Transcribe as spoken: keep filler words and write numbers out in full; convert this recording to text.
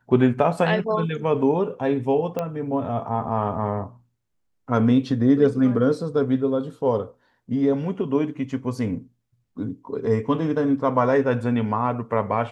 Quando ele tá Aí saindo pelo volta. elevador, aí volta a, memória, a, a, a, a mente dele, as Muito bom. lembranças da vida lá de fora. E é muito doido que, tipo assim, é, quando ele tá indo trabalhar, ele tá desanimado, para baixo,